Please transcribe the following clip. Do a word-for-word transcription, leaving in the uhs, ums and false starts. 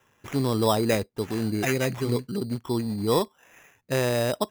tu non lo hai letto, quindi hai ragione, lo dico io. Eh, ho